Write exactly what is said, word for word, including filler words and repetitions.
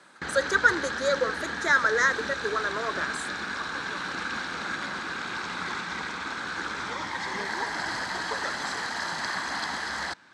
so capanɗe jeegom feccama laabi tati wona nogas